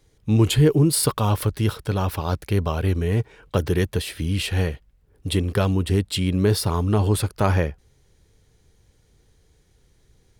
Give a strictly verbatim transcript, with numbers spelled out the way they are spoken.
مجھے ان ثقافتی اختلافات کے بارے میں قدرے تشویش ہے جن کا مجھے چین میں سامنا ہو سکتا ہے۔